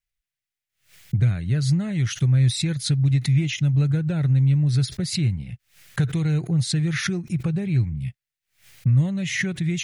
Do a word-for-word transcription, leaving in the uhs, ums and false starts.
Да, я знаю, что мое сердце будет вечно благодарным Ему за спасение, которое Он совершил и подарил мне. Но насчет вечного